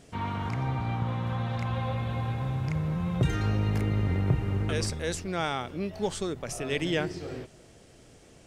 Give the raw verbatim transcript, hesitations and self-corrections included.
Es, es una, un curso de pastelería.